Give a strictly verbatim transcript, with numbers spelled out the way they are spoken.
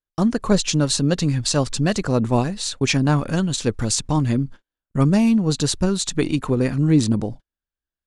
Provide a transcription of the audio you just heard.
On the question of submitting himself to medical advice, which I now earnestly pressed upon him, Romayne was disposed to be equally unreasonable.